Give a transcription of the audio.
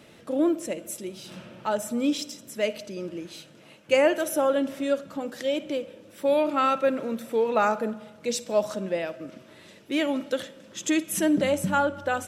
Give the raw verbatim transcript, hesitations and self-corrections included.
grundsätzlich als nicht zweckdienlich. Gelder sollen für konkrete Vorhaben und Vorlagen gesprochen werden. Wir unterstützen deshalb, dass